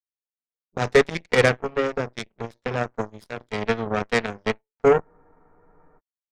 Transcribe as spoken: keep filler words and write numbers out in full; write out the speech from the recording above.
Batetik, erakundeetatik bestelako gizarte eredu baten aldeko